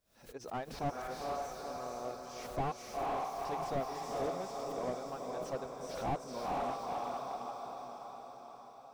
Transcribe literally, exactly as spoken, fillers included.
ist einfach äh, Spaß. Klingt zwar ein bisschen komisch, aber wenn man ihn jetzt halt im Straßenraum